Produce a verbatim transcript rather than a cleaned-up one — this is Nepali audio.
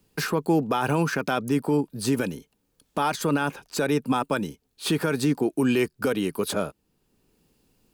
विश्वको बाह्रौँ शताब्दीको जीवनी पार्श्वनाथ चरितमा पनि शिखरजीको उल्लेख गरिएको छ।